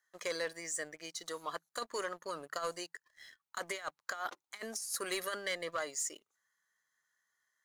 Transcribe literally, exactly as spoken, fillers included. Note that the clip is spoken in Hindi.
केलर दी जिंदगी च जो महत्वपूर्ण भूमिका उहदी अध्यापका एन सुलीवन ने निभाई सी।